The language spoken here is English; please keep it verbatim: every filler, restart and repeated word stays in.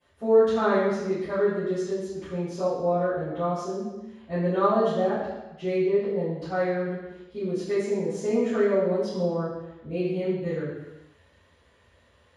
Four times he had covered the distance between Saltwater and Dawson, and the knowledge that, jaded and tired, he was facing the same trail once more made him bitter.